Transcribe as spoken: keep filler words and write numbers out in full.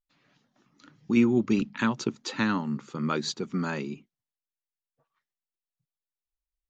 We will be out of town for most of May.